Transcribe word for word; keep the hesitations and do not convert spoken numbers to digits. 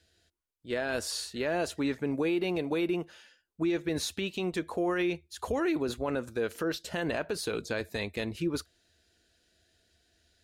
Yes, yes. We have been waiting and waiting. We have been speaking to Corey. Corey was one of the first ten episodes, I think, and he was